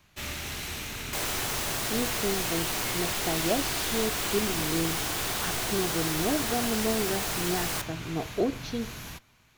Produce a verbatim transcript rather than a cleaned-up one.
Вкусные, настоящие пельмени. Основы много-много мяса, но очень